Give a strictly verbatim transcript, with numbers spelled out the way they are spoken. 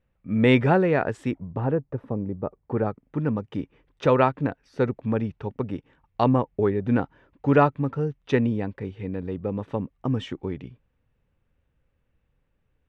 ꯃꯦꯘꯥꯂꯌꯥ ꯑꯁꯤ ꯚꯥꯔꯠꯇ ꯐꯪꯂꯤꯕ ꯀꯨꯔꯥꯛ ꯄꯨꯝꯅꯃꯛꯀꯤ ꯆꯥꯎꯔꯥꯛꯅ ꯁꯔꯨꯛ ꯃꯔꯤ ꯊꯣꯛꯄꯒꯤ ꯑꯃ ꯑꯣꯏꯔꯗꯨꯅ ꯀꯨꯔꯥꯛ ꯃꯈꯜ ꯆꯅꯤ ꯌꯥꯡꯈꯩ ꯍꯦꯟꯅ ꯂꯩꯕ ꯃꯐꯝ ꯑꯃꯁꯨ ꯑꯣꯏꯔꯤ꯫